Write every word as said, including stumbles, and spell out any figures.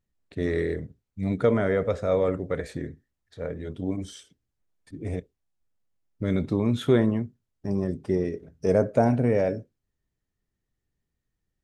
que nunca me había pasado algo parecido. O sea, yo tuve un, s- eh, bueno, tuve un sueño en el que era tan real